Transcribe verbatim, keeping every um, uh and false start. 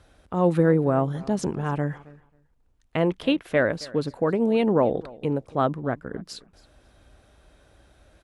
Oh, very well, it doesn't matter. And Kate Ferris was accordingly enrolled in the club records.